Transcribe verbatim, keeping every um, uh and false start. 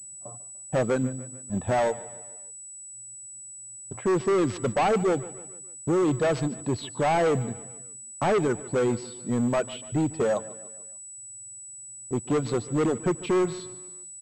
heaven and hell. The truth is, the Bible really doesn't describe either place in much detail. It gives us little pictures